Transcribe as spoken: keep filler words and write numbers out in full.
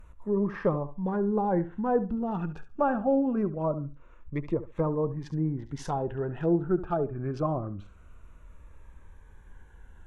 Grusha, my life, my blood, my holy one! Mitya fell on his knees beside her and held her tight in his arms.